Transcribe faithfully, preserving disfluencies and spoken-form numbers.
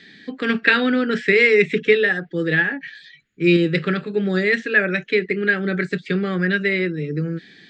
conozcámonos, no sé si es que él la podrá. Eh, desconozco cómo es, la verdad es que tengo una, una percepción más o menos de, de, de un